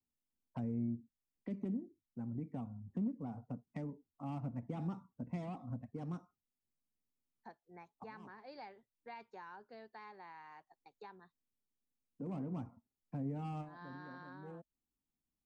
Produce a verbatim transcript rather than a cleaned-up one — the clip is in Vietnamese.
Thì cái chính là mình chỉ cần thứ nhất là thịt heo, uh, thịt nạc dăm á, thịt heo á, thịt nạc dăm á. Thịt nạc dăm hả? Ý là ra chợ kêu ta là thịt nạc dăm hả? Đúng rồi, đúng rồi. Thì uh, à. định lượng mình mua